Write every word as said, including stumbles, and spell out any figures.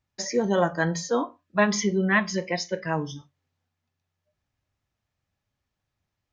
La de la cançó van ser donats a aquesta causa.